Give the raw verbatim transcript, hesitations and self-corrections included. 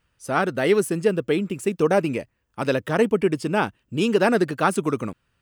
Sir, தயவு செஞ்சு அந்த பெயிண்டிங்ஸை தொடாதீங்க. அதுல கறை பட்டுடுச்சுன்னா நீங்க தான் அதுக்கு காசு கொடுக்கணும்.